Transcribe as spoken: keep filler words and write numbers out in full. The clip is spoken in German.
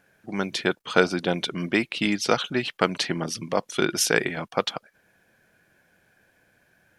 Argumentiert Präsident Mbeki sachlich, beim Thema Simbabwe ist er eher Partei.